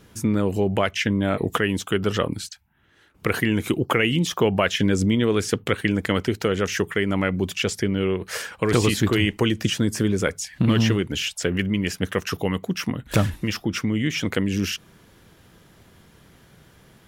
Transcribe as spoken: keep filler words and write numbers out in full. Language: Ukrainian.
різного бачення української державності. Прихильники українського бачення змінювалися прихильниками тих, хто вважав, що Україна має бути частиною російської політичної цивілізації. Угу. Ну, очевидно, що це відмінність між Кравчуком і Кучмою, так. між Кучмою і Ющенком, між